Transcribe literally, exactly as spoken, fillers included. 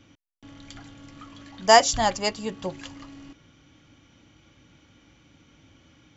дачный ответ ютуб